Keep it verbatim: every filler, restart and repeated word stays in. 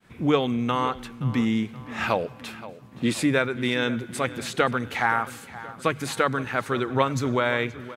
will not be helped. You see that at the end? It's like the stubborn calf. It's like the stubborn heifer that runs away.